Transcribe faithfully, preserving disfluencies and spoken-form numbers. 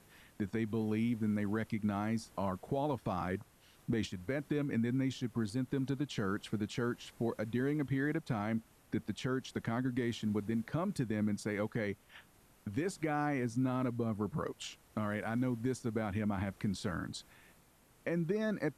that they believe and they recognize are qualified. They should vet them, and then they should present them to the church for the church for uh, during a period of time that the church, the congregation would then come to them and say, okay, this guy is not above reproach. All right, I know this about him. I have concerns. And then at